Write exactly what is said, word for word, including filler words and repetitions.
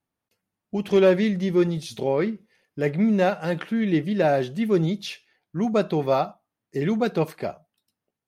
Outre la ville d'Iwonice-Zdrój, la gmina inclut les villages d'Iwonice, Lubatowa et Lubatówka.